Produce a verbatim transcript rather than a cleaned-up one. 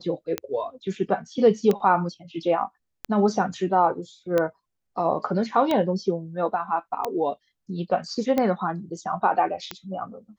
就回国，就是短期的计划目前是这样。那我想知道，就是呃，可能长远的东西我们没有办法把握，你短期之内的话，你的想法大概是什么样的呢？